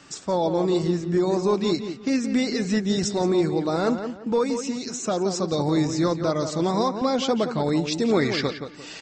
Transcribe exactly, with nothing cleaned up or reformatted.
فعالان حزب آزادی، حزب ضد اسلامی هلند باعث سر و صداهای زیاد در رسانه‌ها و شبکه‌های اجتماعی شد.